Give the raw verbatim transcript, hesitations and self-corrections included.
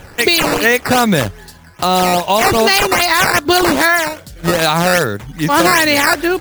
They ain't coming. Uh, also, I bully her. Yeah, I heard. You well, honey, I do